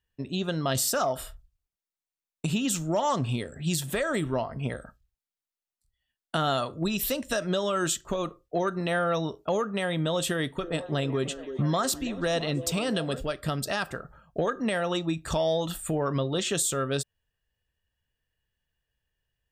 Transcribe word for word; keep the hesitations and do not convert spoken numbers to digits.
and even myself, he's wrong here. He's very wrong here. Uh, we think that Miller's, quote, ordinary, ordinary military equipment language must be read in tandem with what comes after. Ordinarily, we called for militia service